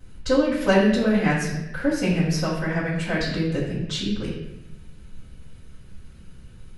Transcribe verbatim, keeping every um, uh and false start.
Dillard fled into a hansom, cursing himself for having tried to do the thing cheaply.